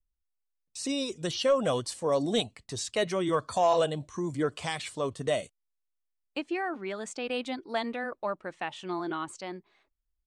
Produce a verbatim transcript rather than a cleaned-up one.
See the show notes for a link to schedule your call and improve your cash flow today. If you're a real estate agent, lender, or professional in Austin,